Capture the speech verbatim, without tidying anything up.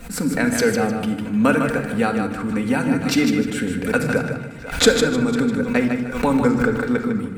ꯁꯨꯝ ꯑꯦꯝꯁꯇꯔꯗꯥꯝꯒꯤ ꯃꯔꯛꯇ ꯌꯥꯝꯅ ꯊꯨꯅ ꯌꯥꯡꯅ ꯆꯦꯟꯕ ꯇ꯭ꯔꯦꯟ ꯑꯗꯨꯗ ꯆꯠꯂꯕ ꯃꯇꯨꯡꯗ ꯑꯩ ꯄꯥꯡꯒꯜ ꯀꯟꯈꯠꯂꯛꯂꯝꯃꯤ꯫